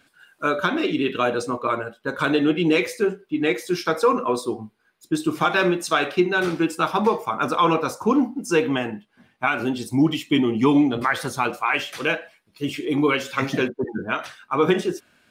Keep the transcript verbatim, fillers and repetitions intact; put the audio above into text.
äh, kann der I D drei das noch gar nicht. Der kann ja nur die nächste, die nächste Station aussuchen. Jetzt bist du Vater mit zwei Kindern und willst nach Hamburg fahren. Also auch noch das Kundensegment. Ja, also wenn ich jetzt mutig bin und jung, dann mache ich das halt, fahre ich, oder? Dann kriege ich irgendwo welche Tankstellen. Ja. Aber wenn ich jetzt